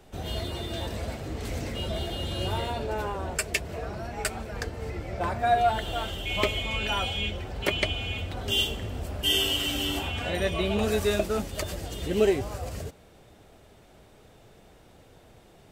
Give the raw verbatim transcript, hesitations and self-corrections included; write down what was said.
ডিমুরি দেন তো, ডিমুরি